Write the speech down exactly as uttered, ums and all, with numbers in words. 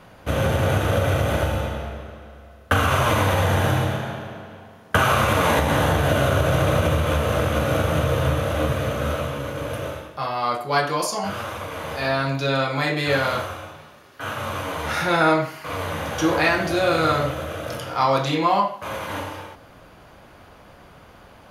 Uh, quite awesome, and uh, maybe uh, uh, to end uh, our demo,